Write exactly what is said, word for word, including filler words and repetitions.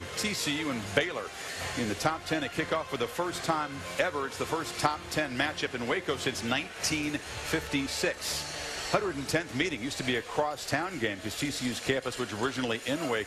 T C U and Baylor in the top ten at kickoff for the first time ever. It's the first top ten matchup in Waco since nineteen fifty-six. one hundred tenth meeting used to be a cross-town game because T C U's campus was originally in Waco.